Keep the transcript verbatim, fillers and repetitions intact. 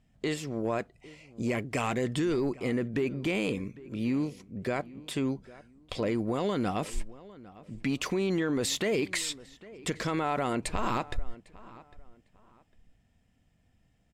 is what you gotta do in a big game. You've got to play well enough between your mistakes to come out on top.